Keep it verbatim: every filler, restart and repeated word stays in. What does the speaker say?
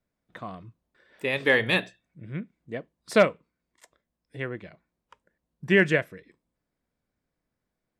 com. Danbury Mint. Mm-hmm. Yep. So, here we go. Dear Jeffrey,